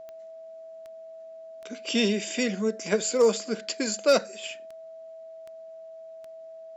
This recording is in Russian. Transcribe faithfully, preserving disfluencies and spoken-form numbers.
какие фильмы для взрослых ты знаешь